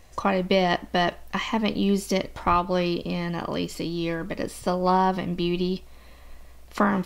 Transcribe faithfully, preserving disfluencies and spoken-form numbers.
quite a bit, but I haven't used it probably in at least a year, but it's the Love and Beauty Firm